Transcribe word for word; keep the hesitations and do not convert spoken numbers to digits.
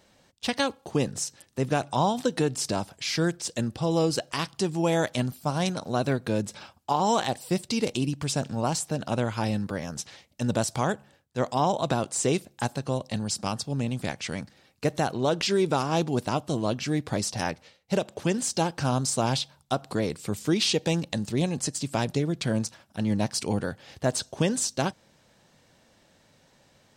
Check out Quince. They've got all the good stuff, shirts and polos, activewear, and fine leather goods, all at fifty to eighty percent less than other high-end brands. And the best part? They're all about safe, ethical, and responsible manufacturing. Get that luxury vibe without the luxury price tag. Hit up quince.com slash upgrade for free shipping and three sixty-five day returns on your next order. That's quince dot com.